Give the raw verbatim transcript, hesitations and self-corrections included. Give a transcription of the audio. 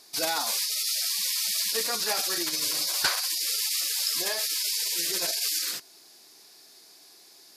out. It comes out pretty easy. Next, you're going to